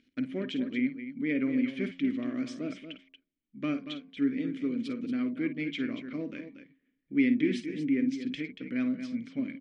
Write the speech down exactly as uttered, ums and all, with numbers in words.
Unfortunately, we had only fifty Varas left, but through the influence of the now good-natured alcalde, we induced the Indians to take the balance in coin.